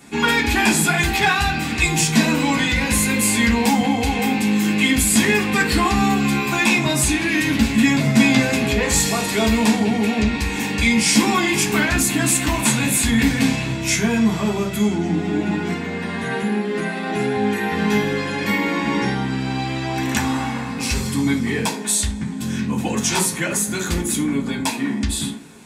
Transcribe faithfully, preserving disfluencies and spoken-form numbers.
Որ չզգաս տխրություն ու դեմքիս